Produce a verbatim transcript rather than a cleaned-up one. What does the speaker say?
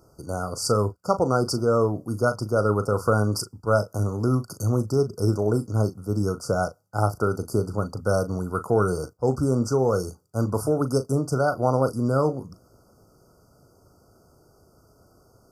now. So a couple nights ago, we got together with our friends Brett and Luke, and we did a late night video chat after the kids went to bed, and we recorded it. Hope you enjoy. And before we get into that, want to let you know